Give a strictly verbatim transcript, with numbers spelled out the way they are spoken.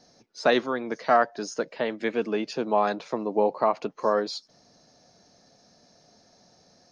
savouring the characters that came vividly to mind from the well-crafted prose.